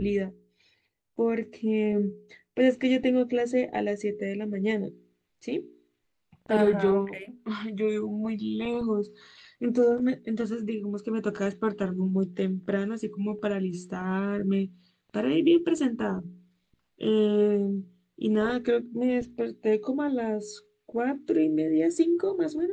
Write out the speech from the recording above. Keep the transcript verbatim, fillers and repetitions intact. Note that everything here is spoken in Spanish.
salida, porque pues es que yo tengo clase a las siete de la mañana, ¿sí? Pero Ajá, ok. yo, ay, yo vivo muy lejos. Entonces, me- entonces digamos que me toca despertarme muy temprano, así como para alistarme, para ir bien presentada. Eh, y nada, creo que me desperté como a las cuatro y media, cinco más o menos.